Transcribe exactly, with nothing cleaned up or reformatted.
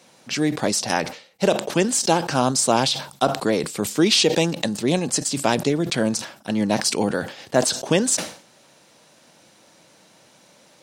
luxury price tag. Hit up quince.com slash upgrade for free shipping and three sixty-five day returns on your next order. That's Quince.